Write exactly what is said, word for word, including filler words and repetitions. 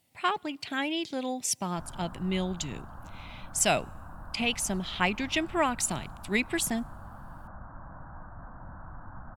probably tiny little spots of mildew. So take some hydrogen peroxide, three percent,